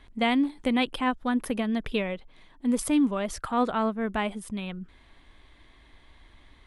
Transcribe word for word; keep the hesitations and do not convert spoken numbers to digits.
Then the nightcap once again appeared, and the same voice called Oliver by his name.